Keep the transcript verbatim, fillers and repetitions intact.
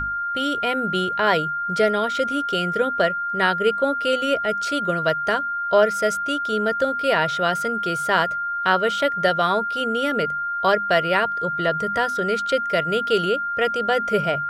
PMBI जनऔषधि केंद्रों पर नागरिकों के लिए अच्छी गुणवत्ता और सस्ती कीमतों के आश्वासन के साथ आवश्यक दवाओं की नियमित और पर्याप्त उपलब्धता सुनिश्चित करने के लिए प्रतिबद्ध है।